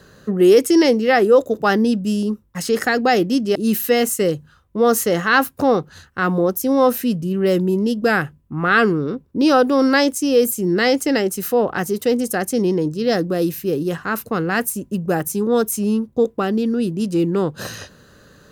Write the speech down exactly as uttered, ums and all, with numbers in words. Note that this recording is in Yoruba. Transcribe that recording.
rèé tí Nàìjíríà yóò kópa níbi àṣekágbá ìdíje ìfẹsẹ̀wọnsẹ̀ AFCON àmọ́ tí wọ́n fìdí rẹmi nígbà márùn-ún. Ní ọdún nineteen eighty, nineteen ninety-four àti twenty thirteen ní Nàìjíríà gba ife ẹ̀yẹ AFCON láti ìgbà tí wọ́n ti ń kópa nínú ìdíje náà.